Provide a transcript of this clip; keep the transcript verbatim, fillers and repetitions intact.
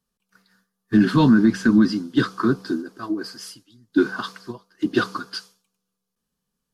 Elle forme avec sa voisine Bircote la paroisse civile de Hartford et Bircote.